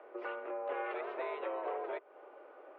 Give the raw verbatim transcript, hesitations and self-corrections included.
Suicídio,